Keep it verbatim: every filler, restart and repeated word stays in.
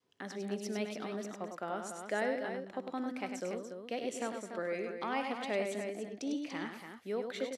as we need to make it on this podcast, go and pop on the kettle, get yourself a brew. I have chosen a decaf Yorkshire